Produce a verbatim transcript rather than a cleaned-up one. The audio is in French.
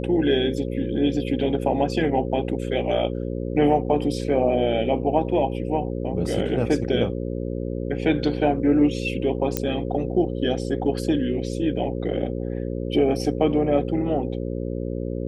tous les, étu- les étudiants de pharmacie ne vont pas tout faire, euh, ne vont pas tous faire euh, laboratoire, tu vois. Ben, Donc, c'est euh, le clair, fait c'est de, clair. le fait de faire biologie, tu dois passer un concours qui est assez coursé lui aussi. Donc, euh, tu- c'est pas donné à tout le monde.